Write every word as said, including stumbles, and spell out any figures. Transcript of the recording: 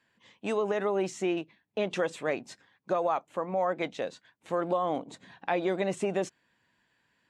You will literally see interest rates go up for mortgages, for loans. Uh, you're going to see this